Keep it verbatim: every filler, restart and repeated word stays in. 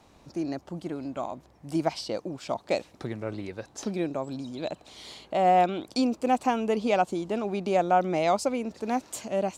inne på grund av diverse orsaker. På grund av livet. På grund av livet. Eh, internet händer hela tiden och vi delar med oss av internet rätt